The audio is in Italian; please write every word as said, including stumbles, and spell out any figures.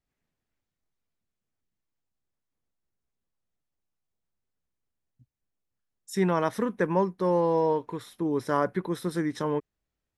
Sì, no, la frutta è molto costosa, è più costosa, diciamo,